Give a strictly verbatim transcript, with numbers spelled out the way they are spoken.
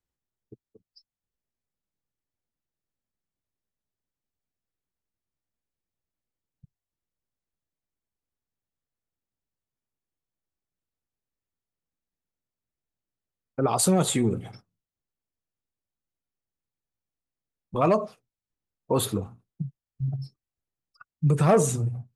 العاصمة سيول. غلط. أوسلو. بتهزر.